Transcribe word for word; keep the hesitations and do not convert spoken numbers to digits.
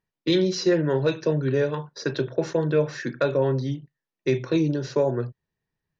Initialement rectangulaire, cette profondeur fut agrandie et prit une forme.